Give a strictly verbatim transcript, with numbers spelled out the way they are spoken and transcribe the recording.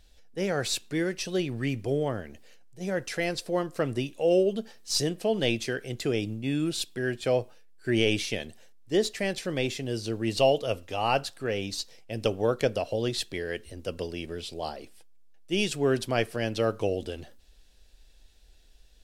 They are spiritually reborn. They are transformed from the old sinful nature into a new spiritual creation. This transformation is the result of God's grace and the work of the Holy Spirit in the believer's life. These words, my friends, are golden.